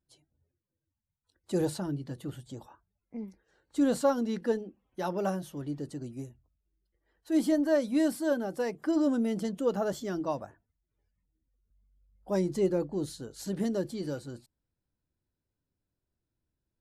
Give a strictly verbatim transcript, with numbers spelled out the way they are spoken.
经，就是上帝的救赎计划，嗯，就是上帝跟亚伯拉罕所立的这个约。所以现在约瑟呢，在哥哥们面前做他的信仰告白。关于这段故事，诗篇的记者是